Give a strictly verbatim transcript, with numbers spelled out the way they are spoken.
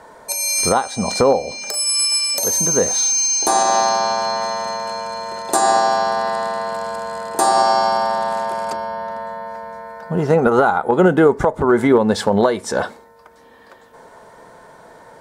But that's not all. Listen to this. What do you think of that? We're going to do a proper review on this one later.